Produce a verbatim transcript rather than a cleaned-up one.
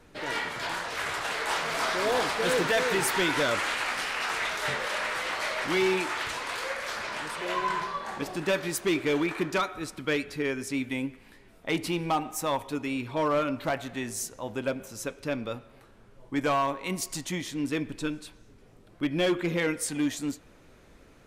Mister Deputy Speaker, we, Mister Deputy Speaker, we conduct this debate here this evening, eighteen months after the horror and tragedies of the eleventh of September, with our institutions impotent, with no coherent solutions